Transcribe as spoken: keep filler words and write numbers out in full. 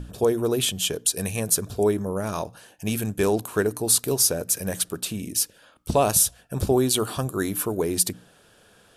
Employee relationships, enhance employee morale, and even build critical skill sets and expertise. Plus, employees are hungry for ways to